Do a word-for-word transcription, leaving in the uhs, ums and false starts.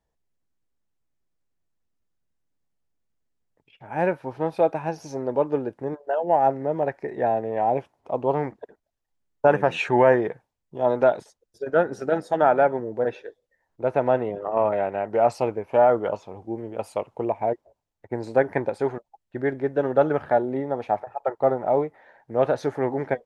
مش عارف، وفي نفس الوقت حاسس ان برضو الاتنين نوعا ما مرك... يعني عارف ادوارهم مختلفة شوية. يعني ده زيدان زيدان صانع لعب مباشر، ده تمانية اه يعني بيأثر دفاعي وبيأثر هجومي، بيأثر كل حاجة. لكن زيدان كان تأثيره في الهجوم كبير جدا، وده اللي مخلينا مش عارفين حتى نقارن قوي، ان هو تأثيره في الهجوم كان